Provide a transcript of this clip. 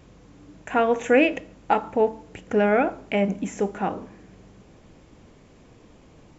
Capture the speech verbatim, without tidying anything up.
Caltrate Atopiclair and Isocal